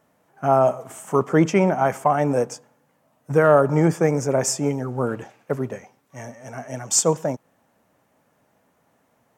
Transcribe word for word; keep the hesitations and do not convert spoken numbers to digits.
Uh, for preaching, I find that there are new things that I see in your word every day, and, and, I, and I'm so thankful.